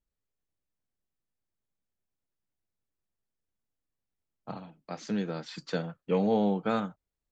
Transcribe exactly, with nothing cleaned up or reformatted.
아, 맞습니다. 진짜 영어가